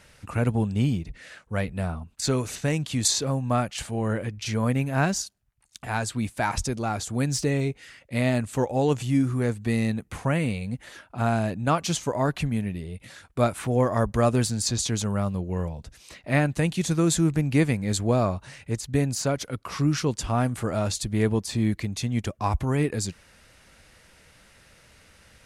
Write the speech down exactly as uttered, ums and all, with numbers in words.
incredible need right now. So thank you so much for joining us as we fasted last Wednesday, and for all of you who have been praying, uh, not just for our community, but for our brothers and sisters around the world. And thank you to those who have been giving as well. It's been such a crucial time for us to be able to continue to operate as a